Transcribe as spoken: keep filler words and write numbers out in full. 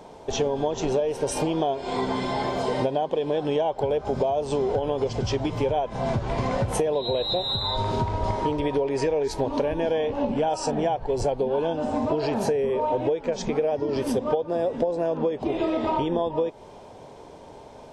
Ćemo moći zaista s njima da napravimo jednu jako lepu bazu onoga što će biti rad celog leta. Individualizirali smo trenere, ja sam jako zadovoljan. Užice je odbojkaški grad, Užice poznaje odbojku, ima odbojku.